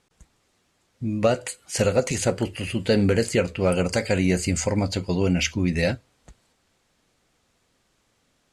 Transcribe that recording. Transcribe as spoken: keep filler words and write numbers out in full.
Bat, zergatik zapuztu zuten berezi hartua gertakariez informatzeko duen eskubidea?